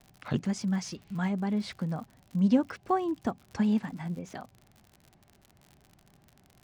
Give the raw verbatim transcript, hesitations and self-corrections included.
はい、糸島市前原宿の魅力ポイントといえば何でしょう？